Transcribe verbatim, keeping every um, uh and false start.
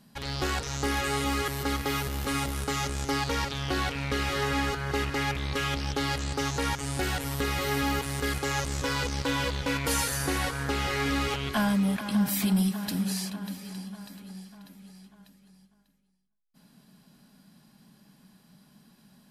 Amor infinitus.